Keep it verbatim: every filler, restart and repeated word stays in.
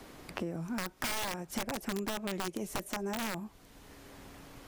이렇게요. 아까 제가 정답을 얘기했었잖아요.